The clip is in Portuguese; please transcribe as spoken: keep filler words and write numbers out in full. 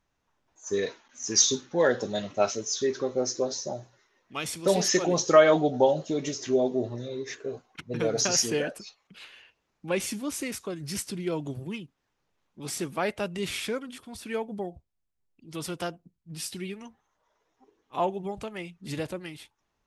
Você, você suporta, mas não está satisfeito com aquela situação. Mas se você então você escolhe... constrói algo bom que eu destruo algo ruim, aí fica melhor a sociedade. Certo. Mas se você escolhe destruir algo ruim, você vai estar tá deixando de construir algo bom. Então você vai estar tá destruindo algo bom também, diretamente.